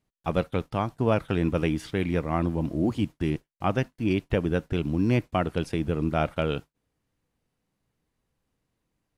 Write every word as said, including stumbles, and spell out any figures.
அவர்கள் தாக்குவார்கள் என்பதை இஸ்ரேலிய இராணுவம் ஊகித்து அதற்கு ஏற்ற விதத்தில் முன்னேற்பாடுகள் செய்திருந்தார்கள்.